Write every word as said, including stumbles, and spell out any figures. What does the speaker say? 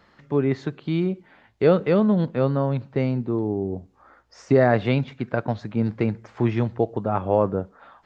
Por isso que eu, eu, não, eu não entendo se é a gente que está conseguindo tem- fugir um pouco da roda